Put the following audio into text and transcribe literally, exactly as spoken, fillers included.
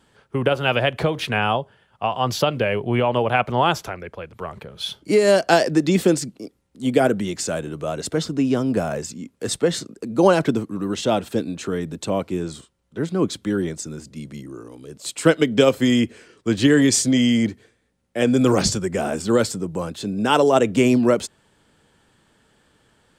who doesn't have a head coach now, uh, on Sunday. We all know what happened the last time they played the Broncos. Yeah, uh, the defense you got to be excited about, especially the young guys. Especially going after the, the Rashad Fenton trade, the talk is there's no experience in this D B room. It's Trent McDuffie, L'Jarius Sneed, and then the rest of the guys, the rest of the bunch, and not a lot of game reps.